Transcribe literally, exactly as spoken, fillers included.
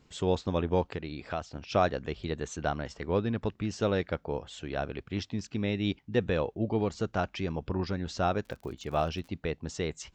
su osnovali Voker i Hasan Šalja dve hiljade sedamnaeste. godine, potpisala je, kako su javili prištinski mediji, debeo ugovor sa Tačijem o pružanju saveta koji će važiti pet meseci.